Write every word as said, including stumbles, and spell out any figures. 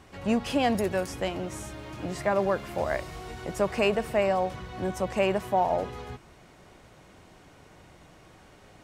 You can do those things. You just got to work for it. It's okay to fail, and it's okay to fall.